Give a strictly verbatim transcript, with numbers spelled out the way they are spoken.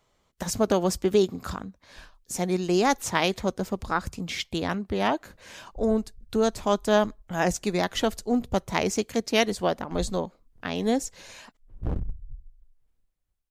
dass man da was bewegen kann. Seine Lehrzeit hat er verbracht in Sternberg und dort hat er als Gewerkschafts- und Parteisekretär, das war damals noch eines,